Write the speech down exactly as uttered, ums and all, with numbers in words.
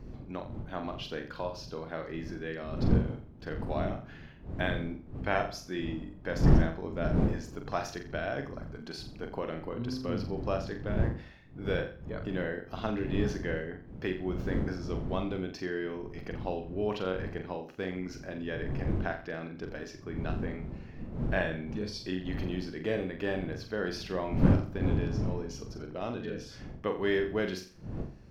not how much they cost or how easy they are to, to acquire. And perhaps the best example of that is the plastic bag, like the dis- the quote-unquote disposable plastic bag, that, yep. you know, a hundred years ago, people would think this is a wonder material, it can hold water, it can hold things, and yet it can pack down into basically nothing. And yes. it, you can use it again and again, and it's very strong for how thin it is and all these sorts of advantages. Yes. But we're, we're just